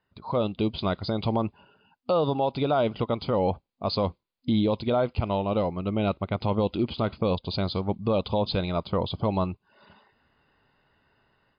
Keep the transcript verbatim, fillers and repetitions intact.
skönt uppsnack. Och sen tar man över med A T G Live klockan två. Alltså i A T G Live-kanalerna då. Men då menar jag att man kan ta vårt uppsnack först och sen så börjar travsändningarna två. Så får man